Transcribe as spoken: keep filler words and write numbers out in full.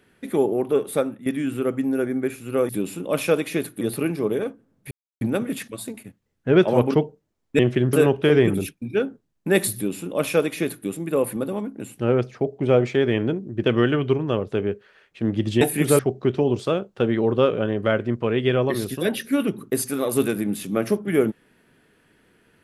ki o orada sen yedi yüz lira, bin lira, bin beş yüz lira istiyorsun. Aşağıdaki şeye tıkla yatırınca oraya filmden bile çıkmasın ki. Evet Ama bak, burada çok en film bir noktaya en kötü değindin. çıkınca next diyorsun. Aşağıdaki şeye tıklıyorsun. Bir daha filme devam etmiyorsun. Evet, çok güzel bir şeye değindin. Bir de böyle bir durum da var tabii. Şimdi gideceğin çok güzel Netflix çok kötü olursa tabii orada yani verdiğin parayı geri eskiden alamıyorsun. çıkıyorduk. Eskiden az ödediğimiz için. Ben çok biliyorum.